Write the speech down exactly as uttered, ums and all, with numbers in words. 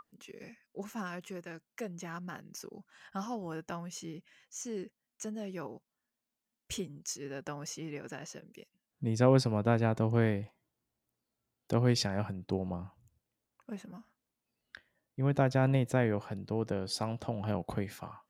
觉，我反而觉得更加满足。然后我的东西是真的有品质的东西留在身边。你知道为什么大家都会都会想要很多吗？为什么？因为大家内在有很多的伤痛还有匮乏，